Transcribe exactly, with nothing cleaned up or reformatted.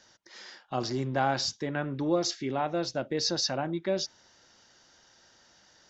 Els llindars tenen dues filades de peces ceràmiques.